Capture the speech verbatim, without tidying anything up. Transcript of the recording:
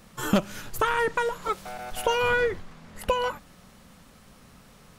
Стой, Полок! Стой! Стой!